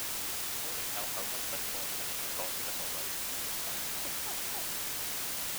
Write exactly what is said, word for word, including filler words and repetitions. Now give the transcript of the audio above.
Holy hell, how much that cost? It cost us already.